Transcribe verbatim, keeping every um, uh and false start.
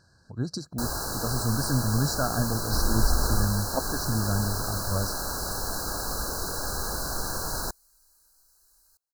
richtig gut, sodass es so ein bisschen ein gemischter Eindruck entsteht zu dem optischen Design des Abenteuers.